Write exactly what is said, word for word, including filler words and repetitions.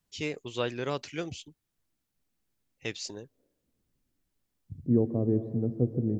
Ki uzaylıları hatırlıyor musun? Hepsini. Yok abi, hepsini nasıl hatırlayayım?